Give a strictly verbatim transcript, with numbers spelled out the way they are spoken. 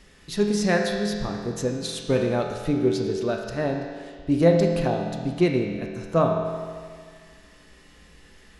He took his hands from his pockets and, spreading out the fingers of his left hand, began to count, beginning at the thumb.